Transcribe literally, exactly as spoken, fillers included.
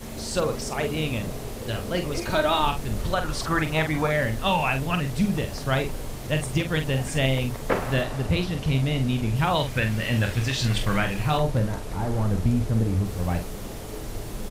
so exciting, and the leg was cut off and blood was squirting everywhere, and oh, I want to do this, right? That's different than saying that the patient came in needing help and, and the physicians provided help, and I, I want to be somebody who provides